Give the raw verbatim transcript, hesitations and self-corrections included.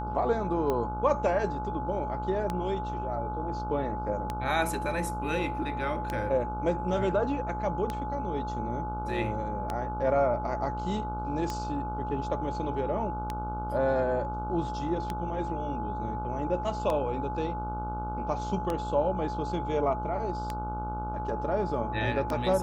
Valendo! Boa tarde, tudo bom? Aqui é noite já, eu tô na Espanha, cara. Ah, você tá na Espanha, que legal, cara. É, mas na verdade acabou de ficar noite, né? Sim. É, era aqui nesse, porque a gente tá começando o verão, é, os dias ficam mais longos, né? Então ainda tá sol, ainda tem, não tá super sol, mas se você ver lá atrás, aqui atrás, ó, é, ainda tá claro.